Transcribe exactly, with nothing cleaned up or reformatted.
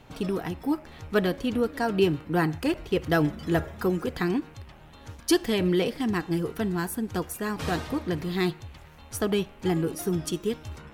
thi đua ái quốc và đợt thi đua cao điểm đoàn kết hiệp đồng lập công quyết thắng. Trước thềm lễ khai mạc Ngày hội văn hóa dân tộc giao toàn quốc lần thứ hai. Sau đây là nội dung chi tiết.